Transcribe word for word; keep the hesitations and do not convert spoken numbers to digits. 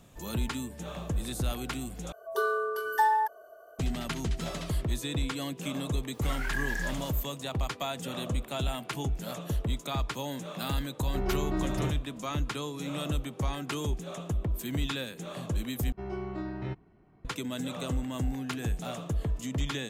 What he do? Is this how we do? Be my boo. They say the young kid no go become pro. I'm a fuck their papa, Joe, they be call and poop. You can't bomb, now I'm in control. Controlling the bando, you know no be poundo. Femile, baby femile. Que my nigga mou ma moule. Judy le,